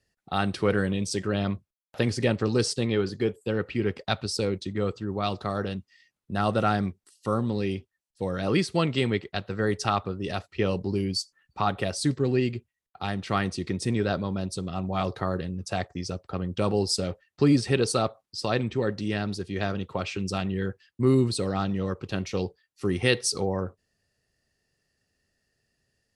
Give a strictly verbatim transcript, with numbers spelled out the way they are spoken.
on Twitter and Instagram. Thanks again for listening. It was a good therapeutic episode to go through wildcard. And now that I'm firmly for at least one game week at the very top of the F P L Blues Podcast Super League, I'm trying to continue that momentum on wildcard and attack these upcoming doubles. So please hit us up, slide into our D Ms if you have any questions on your moves or on your potential free hits or